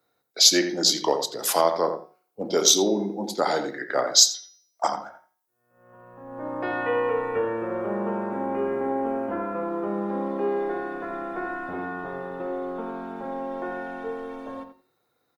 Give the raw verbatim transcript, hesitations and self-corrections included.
Es segne sie Gott, der Vater und der Sohn und der Heilige Geist. Amen.